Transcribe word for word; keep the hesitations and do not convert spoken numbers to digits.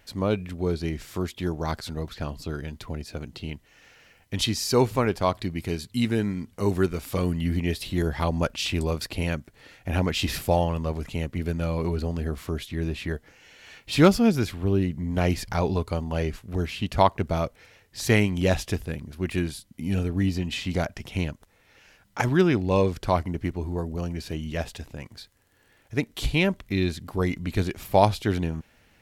Smudge was a first-year Rocks and Ropes counselor in twenty seventeen. And she's so fun to talk to because even over the phone, you can just hear how much she loves camp and how much she's fallen in love with camp, even though it was only her first year this year. She also has this really nice outlook on life where she talked about saying yes to things, which is, you know, the reason she got to camp. I really love talking to people who are willing to say yes to things. I think camp is great because it fosters an